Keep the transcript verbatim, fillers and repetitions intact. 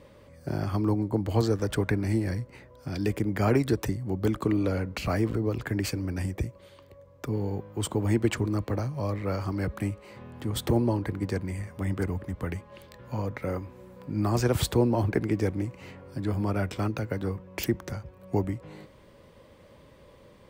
हम लोगों को बहुत ज़्यादा चोटें नहीं आई, लेकिन गाड़ी जो थी वो बिल्कुल ड्राइवेबल कंडीशन में नहीं थी, तो उसको वहीं पे छोड़ना पड़ा और हमें अपनी जो स्टोन माउंटेन की जर्नी है वहीं पे रोकनी पड़ी। और ना सिर्फ स्टोन माउंटेन की जर्नी, जो हमारा अटलांटा का जो ट्रिप था वो भी